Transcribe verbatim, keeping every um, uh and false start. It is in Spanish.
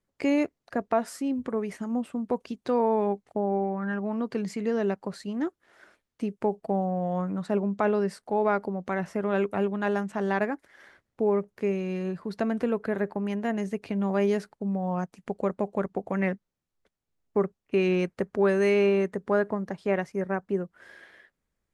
Que capaz si improvisamos un poquito con algún utensilio de la cocina, tipo con, no sé, algún palo de escoba como para hacer al- alguna lanza larga, porque justamente lo que recomiendan es de que no vayas como a tipo cuerpo a cuerpo con él, porque te puede, te puede contagiar así rápido.